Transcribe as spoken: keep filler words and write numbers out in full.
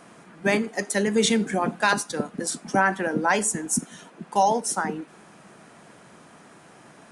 When a television broadcaster is granted a license, a call sign